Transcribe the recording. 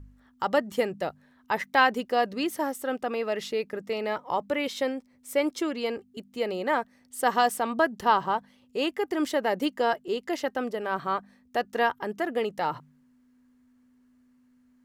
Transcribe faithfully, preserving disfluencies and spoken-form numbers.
अबध्यन्त। अष्टाधिकद्विसहस्रं तमे वर्षे कृतेन आपरेशन् सेञ्चूरियन् इत्यनेन सह सम्बद्धाः एकत्रिंशदधिक एकशतं जनाः तत्र अन्तर्गणिताः।